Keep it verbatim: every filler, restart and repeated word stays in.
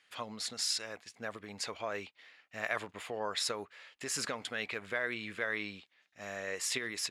homelessness uh, it's never been so high uh, ever before. So this is going to make a very, very uh, serious